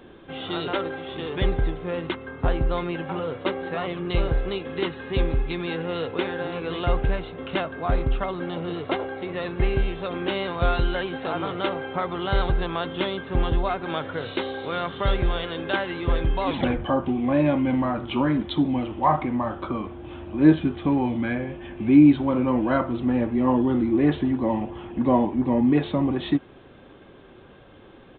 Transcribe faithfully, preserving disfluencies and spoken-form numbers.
Shit, spend it too petty. How you gon' meet the plug? Same nigga, sneak this, see me, give me a hug. Nigga, location cap, why you trolling the hood? She said, leave you so man, where I love you so I don't know. Purple Lamb was in my dream, too much walk in my crib. Where I'm from, you ain't indicted, you ain't boss. She said, Purple Lamb in my drink, too much walk in my cup. Listen to him, man. V's one of them rappers, man. If you don't really listen, you gon' you gon' you gon' miss some of the shit.